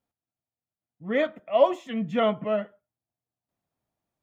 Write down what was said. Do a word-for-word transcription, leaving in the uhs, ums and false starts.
Rip Ocean Jumper.